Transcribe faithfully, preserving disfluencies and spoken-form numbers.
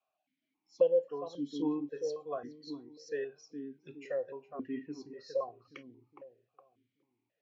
Some of those who saw this flight said it traveled with the hissing sound.